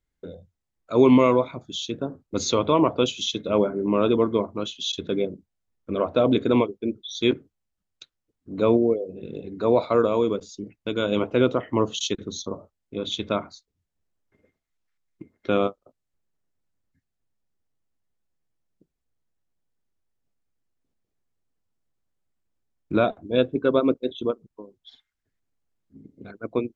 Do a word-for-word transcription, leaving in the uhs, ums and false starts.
اول مره اروحها في الشتاء، بس يعتبر ما رحتهاش في الشتاء قوي يعني، المره دي برضو ما رحناش في الشتاء جامد. انا رحتها قبل كده مرتين في الصيف. الجو الجو حر قوي، بس محتاجه هي محتاجه تروح مره في الشتاء الصراحه، هي الشتاء احسن. انت. لا، ما هي الفكره بقى ما كانتش برد خالص. يعني انا كنت